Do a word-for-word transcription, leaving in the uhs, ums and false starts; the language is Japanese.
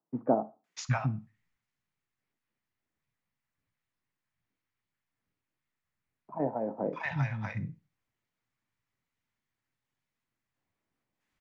ですか。ですか。うん、はいはいはい。はいはいはい。